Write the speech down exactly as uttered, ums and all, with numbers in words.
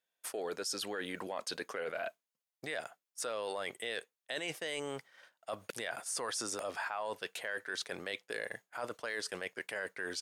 for, this is where you'd want to declare that. Yeah. So like it, anything, uh, yeah, sources of how the characters can make their, how the players can make their characters